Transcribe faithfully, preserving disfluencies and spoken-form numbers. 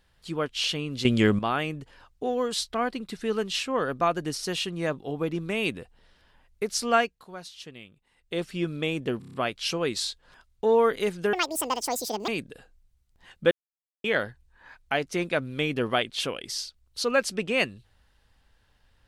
you are changing your mind or starting to feel unsure about the decision you have already made. It's like questioning if you made the right choice or if there might be some better choice you should have made. But here, I think I've made the right choice. So let's begin.